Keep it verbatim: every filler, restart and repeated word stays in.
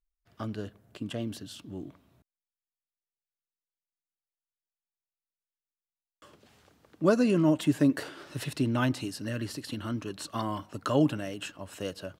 under King James's rule. Whether or not you think the fifteen nineties and the early sixteen hundreds are the golden age of theatre,